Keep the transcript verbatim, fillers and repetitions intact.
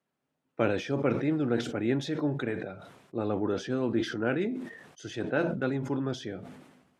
Per això partim d'una experiència concreta: l'elaboració del Diccionari Societat de la Informació.